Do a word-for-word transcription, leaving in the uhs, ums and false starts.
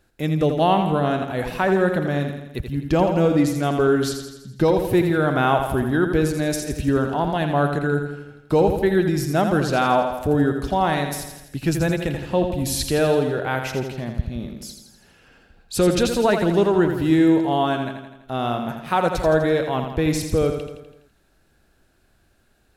In the long run, I highly recommend, if you don't know these numbers, go figure them out for your business. If you're an online marketer, go figure these numbers out for your clients, because then it can help you scale your actual campaigns. So just to like a little review on um, how to target on Facebook.